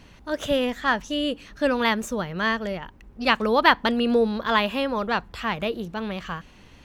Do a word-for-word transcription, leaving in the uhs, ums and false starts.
โอเคค่ะพี่คือโรงแรมสวยมากเลยอะอยากรู้ว่าแบบมันมีมุมอะไรให้มดแบบถ่ายได้อีกบ้างไหมคะ